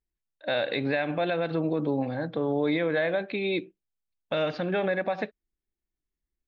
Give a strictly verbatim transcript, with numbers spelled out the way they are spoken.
example अगर तुमको दूं मैं तो वो ये हो जाएगा कि अ, समझो मेरे पास एक